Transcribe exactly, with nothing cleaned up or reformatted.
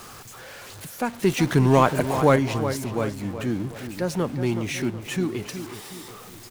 The fact that you can write equations the way you do does not mean you should to it.